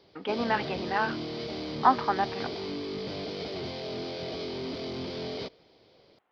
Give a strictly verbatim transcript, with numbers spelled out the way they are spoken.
Gallimard Gallimard entre en appelant.